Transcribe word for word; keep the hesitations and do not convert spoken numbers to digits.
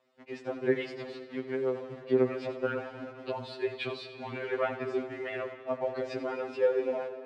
Están previstos, yo creo, quiero resaltar dos hechos muy relevantes. El primero, a pocas semanas ya de la